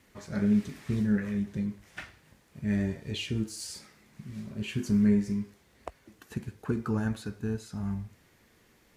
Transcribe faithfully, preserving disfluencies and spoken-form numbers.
I don't need to clean or anything. And it shoots, you know, it shoots amazing. Take a quick glance at this. Um,